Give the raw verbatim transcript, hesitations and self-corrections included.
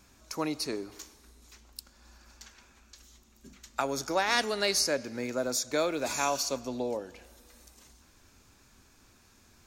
twenty-two. I was glad when they said to me, let us go to the house of the Lord.